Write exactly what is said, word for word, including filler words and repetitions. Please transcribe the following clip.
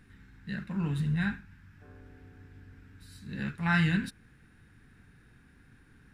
ya perlu, sehingga klien